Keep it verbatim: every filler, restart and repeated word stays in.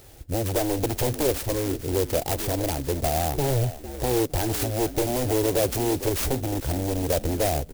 미 부장님들이 절대 손을 이렇게 악수하면 안 된다. 네. 그 단식이기 때문에 여러 가지 그 세균 감염이라든가